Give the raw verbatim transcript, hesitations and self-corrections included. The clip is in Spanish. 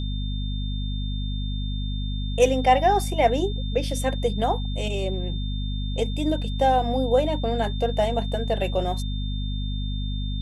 El encargado sí la vi, Bellas Artes no. Em, entiendo que estaba muy buena con un actor también bastante reconocido.